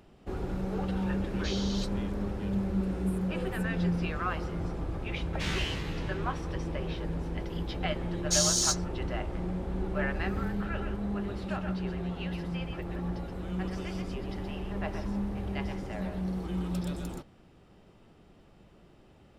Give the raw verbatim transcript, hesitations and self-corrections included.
If an emergency arises, you should proceed to the muster stations at each end of the lower passenger deck, where a member of crew will instruct you in the use of the equipment and assist you to leave the vessel if necessary.